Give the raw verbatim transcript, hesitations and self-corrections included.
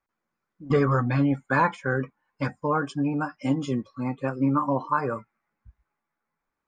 They were manufactured at Ford's Lima Engine Plant at Lima, Ohio.